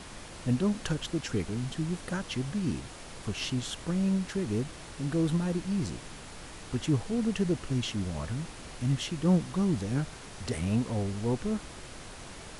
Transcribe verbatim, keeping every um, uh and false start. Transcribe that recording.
And don't touch the trigger until you've got your bead, for she's spring-triggered and goes mighty easy. But you hold her to the place you want her, and if she don't go there, dang old roper,